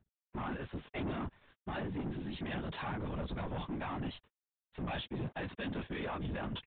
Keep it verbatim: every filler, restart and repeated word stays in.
Mal ist es enger, mal sehen Sie sich mehrere Tage oder sogar Wochen gar nicht. Zum Beispiel als Rente für Ihr Abi lernt